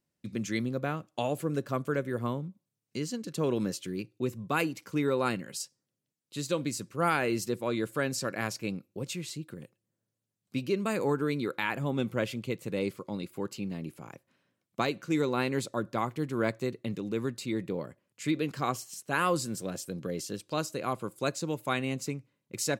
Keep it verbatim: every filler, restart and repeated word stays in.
you've been dreaming about, all from the comfort of your home, isn't a total mystery with Byte clear aligners. Just don't be surprised if all your friends start asking, what's your secret? Begin by ordering your at-home impression kit today for only fourteen ninety-five dollars. Byte clear aligners are doctor-directed and delivered to your door. Treatment costs thousands less than braces, plus they offer flexible financing, accept